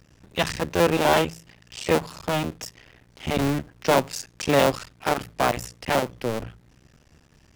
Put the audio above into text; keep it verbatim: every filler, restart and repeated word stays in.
iachadwriaeth, lluwchwynt, hyn, jobs, clywch, arfbais, tewdwr.